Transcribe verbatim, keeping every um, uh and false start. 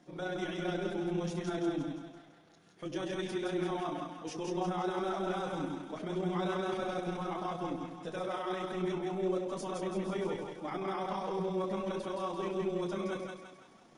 الرحمن عبادتكم واجتهادكم حجاج بيت الله الحرام، اشكروا الله على ما أولاكم واحمدوه على ما هداكم وأعطاكم، تتابع عليكم بربه واتصل بكم خيره، وعم عطاؤه وكملت فضائله وتمت